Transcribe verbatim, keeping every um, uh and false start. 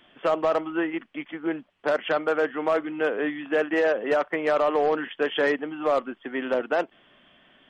İnsanlarımızı ilk iki gün Perşembe ve Cuma günü yüz elliye yakın yaralı, on üç de şehidimiz vardı sivillerden.